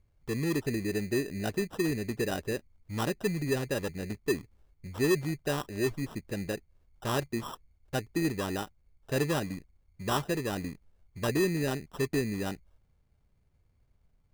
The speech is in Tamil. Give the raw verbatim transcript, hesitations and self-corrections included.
தொன்னூறுகளில் இருந்து நகைச்சுவை நடிகராக மறக்க முடியாத அவர் நடித்தை ஜெயஜீதா, ஓசி சிக்கந்தர், கார்த்திஷ், தக்தீர்வாலா, கர்வாலி, பாகர்வாலி, படேமியான், சேட்டேமியான்